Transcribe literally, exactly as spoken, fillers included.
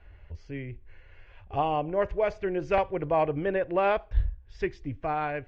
We'll see. Um, Northwestern is up with about a minute left, sixty-five